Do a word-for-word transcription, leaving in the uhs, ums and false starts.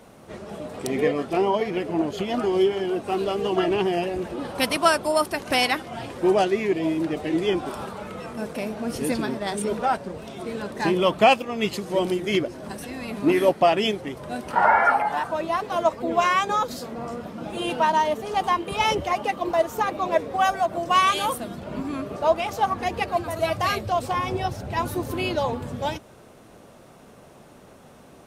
Que, que lo están hoy reconociendo, hoy le están dando homenaje a él. ¿Qué tipo de Cuba usted espera? Cuba libre, independiente. Ok, muchísimas Eso. gracias. Sin los Castro. Sin los Castro, Sin los Castro ni su comitiva. Así mismo. Ni los parientes. Okay. Apoyando a los cubanos y para decirle también que hay que conversar con el pueblo cubano, eso. Uh-huh. porque eso es lo que hay que conversar de tantos años que han sufrido.